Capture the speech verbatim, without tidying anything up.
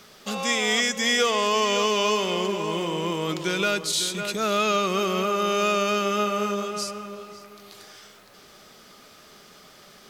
دیدی و دلت شکست